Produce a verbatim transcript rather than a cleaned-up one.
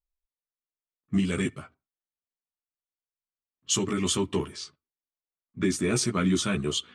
Milarepa. Sobre los autores. Desde hace varios años,